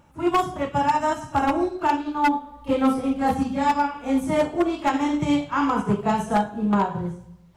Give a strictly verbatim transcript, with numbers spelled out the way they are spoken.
Fuimos preparadas para un camino que nos encasillaba en ser únicamente amas de casa y madres.